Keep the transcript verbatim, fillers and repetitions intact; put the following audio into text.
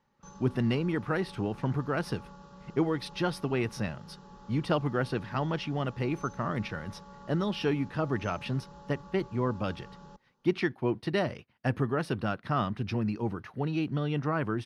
with the Name Your Price tool from Progressive. It works just the way it sounds. You tell Progressive how much you want to pay for car insurance, and they'll show you coverage options that fit your budget. Get your quote today at progressive dot com to join the over twenty-eight million drivers